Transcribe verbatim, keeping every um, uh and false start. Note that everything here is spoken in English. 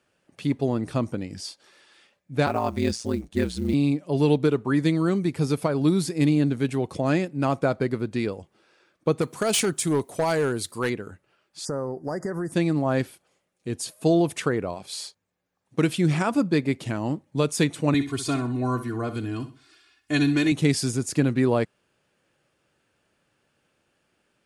people and companies. That obviously gives me a little bit of breathing room, because if I lose any individual client, not that big of a deal. But the pressure to acquire is greater. So like everything in life, it's full of trade-offs. But if you have a big account, let's say twenty percent or more of your revenue, and in many cases, it's going to be like